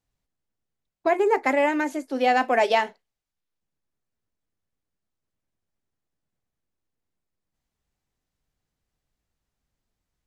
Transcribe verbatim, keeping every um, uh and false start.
¿Cuál es la carrera más estudiada por allá?